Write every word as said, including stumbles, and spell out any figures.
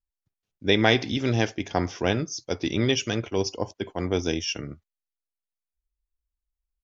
They might even have become friends, but the Englishman closed off the conversation.